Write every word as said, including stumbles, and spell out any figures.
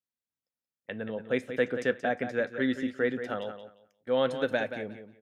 And then we'll place the Phaco tip back into that previously created tunnel, go onto the vacuum,